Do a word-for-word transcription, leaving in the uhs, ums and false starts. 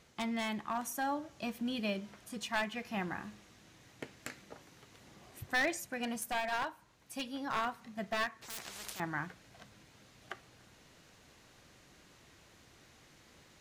and then also, if needed, to charge your camera. First, we're going to start off taking off the back part of the camera.